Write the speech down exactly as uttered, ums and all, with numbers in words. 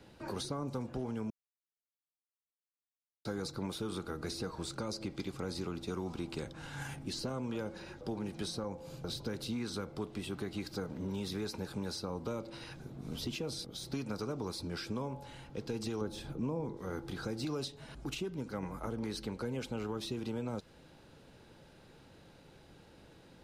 Курсантом, помню, Советскому Союзу, как в гостях у сказки, перефразировали те рубрики. И сам я, помню, писал статьи за подписью каких-то неизвестных мне солдат. Сейчас стыдно, тогда было смешно это делать, но приходилось. Учебникам армейским, конечно же, во все времена